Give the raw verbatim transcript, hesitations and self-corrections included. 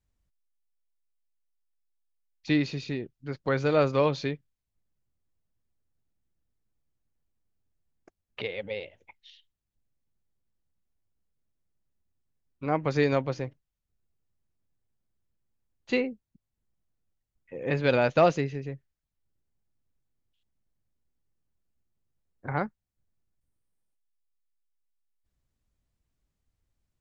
Sí, sí, sí. Después de las dos, sí. Qué ver. No, pues sí, no, pues sí. Sí, es verdad. Estaba, sí, sí, sí. Ajá.